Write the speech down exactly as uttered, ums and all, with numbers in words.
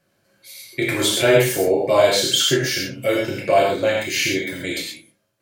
It was paid for by a subscription opened by the Lancashire Committee.